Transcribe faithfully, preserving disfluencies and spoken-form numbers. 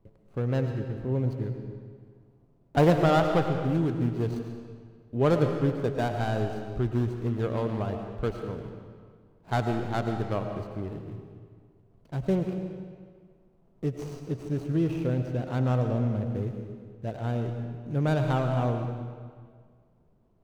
for a men's group and for a women's group. I guess my last question for you would be just, what are the fruits that that has produced in your own life personally, having having developed this community? I think it's it's this reassurance that I'm not alone in my faith, that I, no matter how, how